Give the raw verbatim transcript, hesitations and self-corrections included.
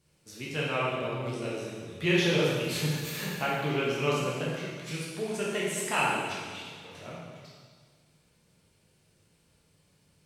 Z wicenarodu Pan może zaryzykować. Pierwszy raz widzę tak duży wzrost przy, przy spółce tej skali oczywiście, prawda?